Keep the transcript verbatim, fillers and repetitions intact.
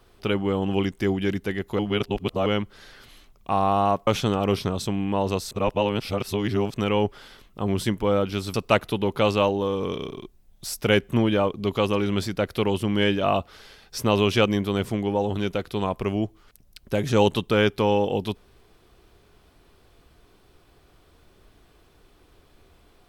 Trebuje on voliť tie údery, tak ako ja uvedám. A strašne náročné. Ja som mal zase balovne šarcových životnerov a musím povedať, že sa takto dokázal stretnúť a dokázali sme si takto rozumieť a snad so žiadnym to nefungovalo hneď takto na prvú. Takže o toto je to... O to...